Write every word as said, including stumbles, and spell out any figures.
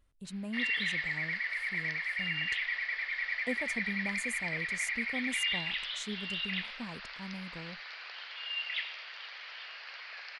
It made Isabel feel faint. If it had been necessary to speak on the spot, she would have been quite unable.